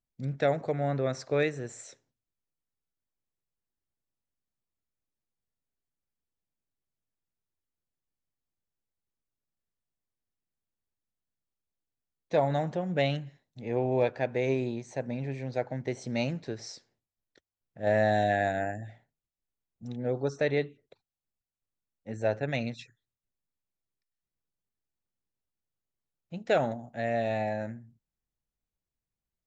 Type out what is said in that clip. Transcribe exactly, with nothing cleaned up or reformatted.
Então, como andam as coisas? Então, não tão bem. Eu acabei sabendo de uns acontecimentos. é, Eu gostaria. Exatamente. Então, é,